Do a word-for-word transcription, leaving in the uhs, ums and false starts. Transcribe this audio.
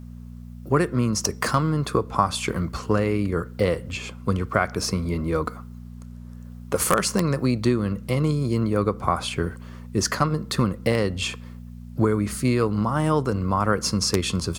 what it means to come into a posture and play your edge when you're practicing yin yoga. The first thing that we do in any yin yoga posture is come into an edge where we feel mild and moderate sensations of